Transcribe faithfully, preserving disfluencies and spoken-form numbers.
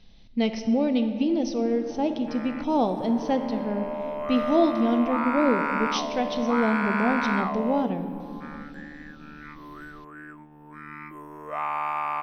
Next morning Venus ordered Psyche to be called, and said to her, "Behold yonder grove, which stretches along the margin of the water.